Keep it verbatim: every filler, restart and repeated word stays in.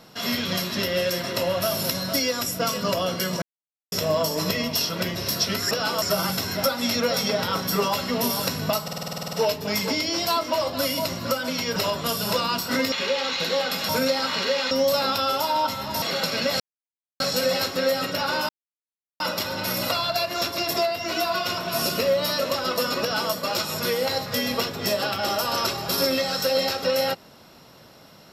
Солнечный часах два мира я открою. Подводный и надводный, два мира ровно два крыла. Лет, лет, лет, лет, лет, лет, лета. Подарю тебе я первого до последнего дня. Лето, лето, лето.